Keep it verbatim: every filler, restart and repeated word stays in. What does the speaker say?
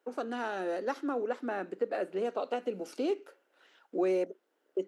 معروفة إنها لحمة ولحمة بتبقى اللي هي تقطيعة البفتيك، وبت